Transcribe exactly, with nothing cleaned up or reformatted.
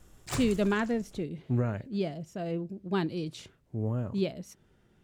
Two, the mothers too. Right. Yeah, so one each. Wow. Yes.